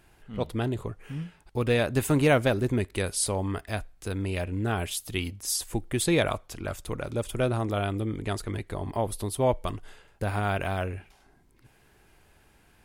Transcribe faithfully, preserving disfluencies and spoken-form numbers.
mm. råttmänniskor. Mm. Och det, det fungerar väldigt mycket som ett mer närstridsfokuserat Left four Dead. Left four Dead handlar ändå ganska mycket om avståndsvapen. Det här är